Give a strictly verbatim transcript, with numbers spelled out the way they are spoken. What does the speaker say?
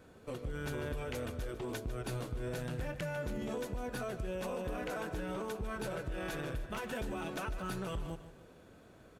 Má jẹ́ kó àbá kan náà mú.